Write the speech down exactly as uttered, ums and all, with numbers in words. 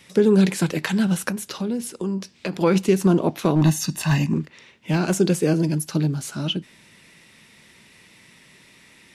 Bildung hat gesagt, er kann da was ganz Tolles und er bräuchte jetzt mal ein Opfer, um das zu zeigen. Ja, also das ist ja so eine ganz tolle Massage.